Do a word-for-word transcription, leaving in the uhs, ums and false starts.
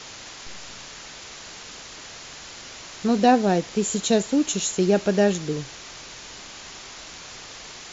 Ну давай, ты сейчас учишься, я подожду.